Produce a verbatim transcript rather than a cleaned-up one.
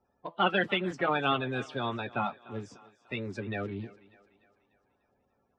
other things going on in this film I thought was things of note.